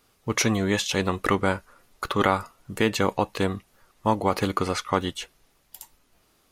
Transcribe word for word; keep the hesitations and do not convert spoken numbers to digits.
"Uczynił jeszcze jedną próbę, która, wiedział o tym, mogła tylko zaszkodzić."